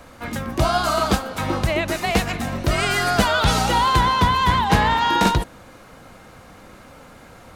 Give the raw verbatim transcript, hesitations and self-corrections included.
Oh, baby, baby, please don't go.